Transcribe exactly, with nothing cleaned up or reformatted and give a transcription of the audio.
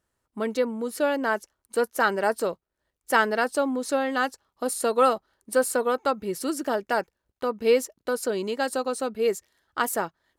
म्हणजे मुसळ नाच जो चांद्राचो, चांद्राचो मुसळ नाच हो सगळो जो सगळो तो भेसूच घालतात तो भेस तो सैनिकाचो कसो भेस आसा